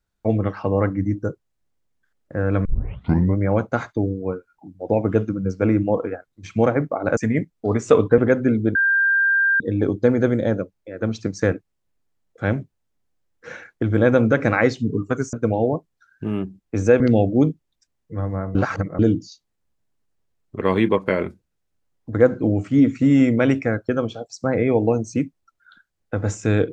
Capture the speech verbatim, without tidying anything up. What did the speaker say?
نوع من الحضارة الجديد ده. آه، لما المومياوات تحت و- والموضوع بجد بالنسبة لي مر... يعني مش مرعب على سنين، ولسه قدامي بجد البن... اللي قدامي ده بني آدم، يعني ده مش تمثال. فاهم؟ البني آدم ده كان عايش من ألوفات السنين، ما هو مم. ازاي بي موجود؟ ما ما لا احنا ما قللش رهيبة فعلا. بجد. وفي في ملكة كده مش عارف اسمها ايه، والله نسيت. بس